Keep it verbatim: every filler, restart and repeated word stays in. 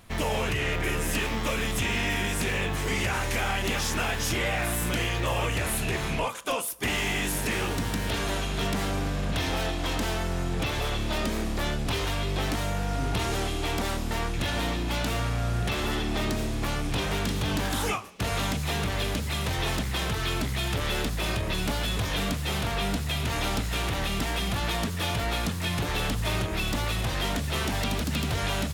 То ли бензин, то ли дизель, я, конечно, честный, но если б мог, то спиздил.